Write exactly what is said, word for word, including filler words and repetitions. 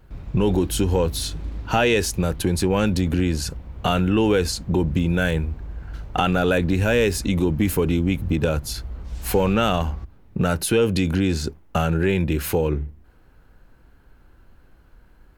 no go too hot. Highest na twenty-one degrees and lowest go be nine. And na like the highest e go be for the week be that. For now, na twelve degrees and rain dey fall.